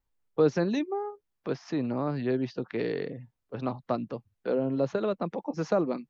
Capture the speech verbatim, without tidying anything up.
Pues en Lima, pues sí, ¿no? Yo he visto que, pues no, tanto, pero en la selva tampoco se salvan.